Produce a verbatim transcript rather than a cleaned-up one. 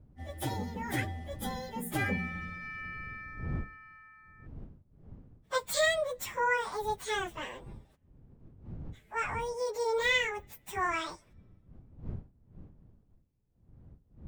Pretend the toy is a telephone. What will you do now with the toy?